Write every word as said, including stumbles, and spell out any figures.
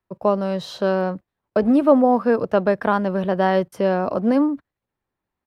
виконуєш, е, одні вимоги, у тебе екрани виглядають, е, одним